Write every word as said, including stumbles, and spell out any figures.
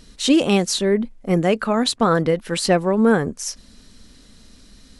She answered, and they corresponded for several months.